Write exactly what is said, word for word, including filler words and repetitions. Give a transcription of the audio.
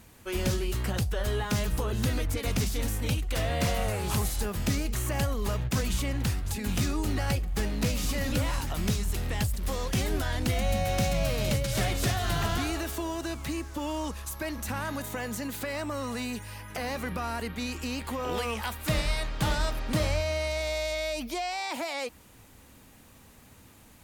Really cut the line for limited edition sneakers. Host a big celebration to unite the nation. Yeah, a music festival in my name. Trade show. Be there for the people. Spend time with friends and family. Everybody be equally a fan of me. Yeah.